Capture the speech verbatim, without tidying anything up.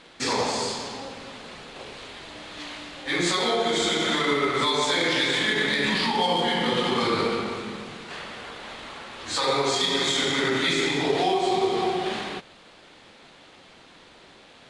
Et nous savons que ce que enseigne Jésus est toujours en vue de notre bonheur. Nous savons aussi que ce que le Christ nous propose